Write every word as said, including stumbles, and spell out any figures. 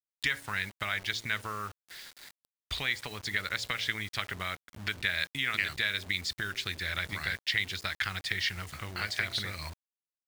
different, but I just never placed all it together, especially when you talked about the dead, you know, yeah. the dead as being spiritually dead. I think right. that changes that connotation of, of what's I think happening. So.